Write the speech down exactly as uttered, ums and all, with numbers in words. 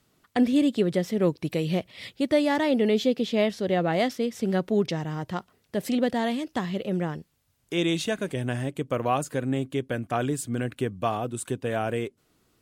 अंधेरे की वजह से रोक दी गई है। ये तैयारा इंडोनेशिया के शहर सूर्याबाया से सिंगापुर जा रहा था। तफसील बता रहे हैं ताहिर इमरान। एयर एशिया का कहना है कि परवाज करने के पैंतालीस मिनट के बाद उसके तैयारे